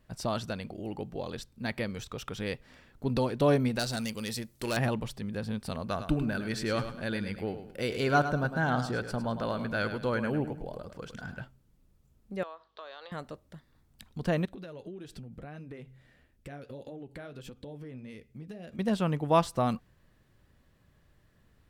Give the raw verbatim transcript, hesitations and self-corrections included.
että saa sitä niinku ulkopuolista näkemystä, koska se, kun to, toimii tässä, niinku, niin sitten tulee helposti, mitä se nyt sanotaan, tunnelvisio, eli niinku, ei, ei välttämättä näe asioita samalla tavalla, mitä joku toinen ulkopuolelta voisi nähdä. Joo, toi on ihan totta. Mutta hei, nyt kun teillä on uudistunut brändi, käy, ollut käytössä jo tovin, niin miten, miten se on niinku vastaan